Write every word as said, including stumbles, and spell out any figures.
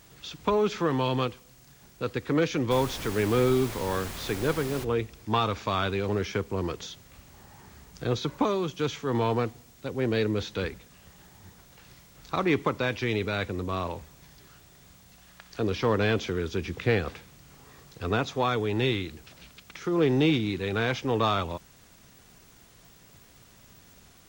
Suppose for a moment that the Commission votes to remove or significantly modify the ownership limits. And suppose, just for a moment, that we made a mistake. How do you put that genie back in the bottle? And the short answer is that you can't. And that's why we need, truly need, a national dialogue.